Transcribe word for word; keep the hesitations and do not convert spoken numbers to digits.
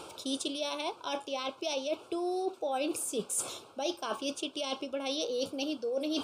खींच लिया है और टीआरपी आई है टू पॉइंट सिक्स। भाई काफ़ी अच्छी टीआरपी बढ़ाई है, एक नहीं दो नहीं